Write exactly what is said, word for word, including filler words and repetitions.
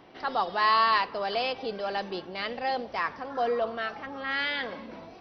เขาบอกว่าตัวเลขฮินดูอาราบิกนั้นเริ่มจากข้างบนลงมาข้างล่าง